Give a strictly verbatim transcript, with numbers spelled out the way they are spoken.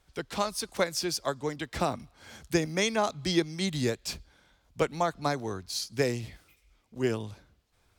The consequences are going to come. They may not be immediate, but mark my words, they will